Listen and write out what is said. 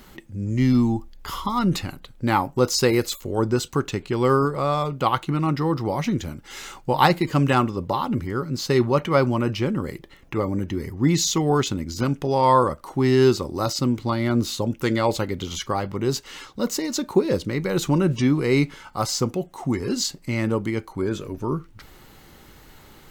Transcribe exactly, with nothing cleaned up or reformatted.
new content. Now, let's say it's for this particular uh, document on George Washington. Well, I could come down to the bottom here and say, what do I want to generate? Do I want to do a resource, an exemplar, a quiz, a lesson plan, something else I get to describe what it is? Let's say it's a quiz. Maybe I just want to do a, a simple quiz, and it'll be a quiz over